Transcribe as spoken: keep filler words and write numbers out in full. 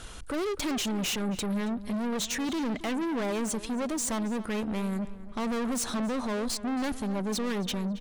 Great attention was shown to him, and he was treated in every way as if he were the son of a great man, although his humble host knew nothing of his origin.